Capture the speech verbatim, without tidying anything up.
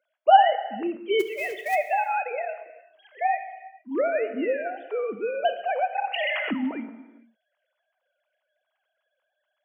But you did transcribe that audio. Right, yeah. Let's talk about it.